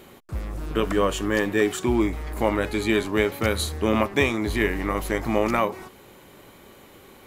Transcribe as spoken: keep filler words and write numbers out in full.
What up, y'all? It's your man Dave Stewie, performing at this year's Red Fest, doing my thing this year, you know what I'm saying? Come on out.